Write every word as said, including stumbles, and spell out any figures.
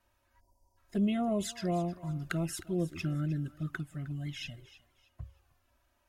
The murals draw on the Gospel of John and the Book of Revelation.